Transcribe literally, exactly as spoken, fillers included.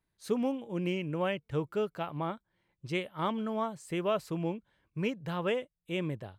ᱥᱩᱢᱩᱝ ᱩᱱᱤ ᱱᱚᱣᱟᱭ ᱴᱷᱟᱹᱣᱠᱟᱹ ᱠᱟᱜ ᱢᱟ ᱡᱮ ᱟᱢ ᱱᱚᱣᱟ ᱥᱮᱣᱟ ᱥᱩᱢᱩᱝ ᱢᱤᱫ ᱫᱷᱟᱣ ᱮ ᱮᱢ ᱮᱫᱟ ᱾